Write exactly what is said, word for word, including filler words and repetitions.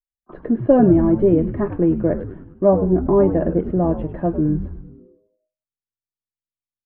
to confirm the I D as cattle egret rather than either of its larger cousins.